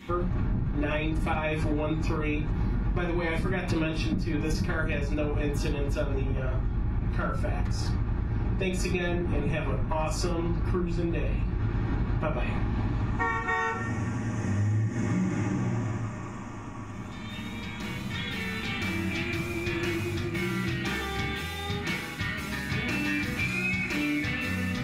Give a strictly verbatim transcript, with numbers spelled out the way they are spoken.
nine five one three. By the way, I forgot to mention too, this car has no incidents on the uh, Carfax. Thanks again, and have an awesome cruising day. Bye-bye.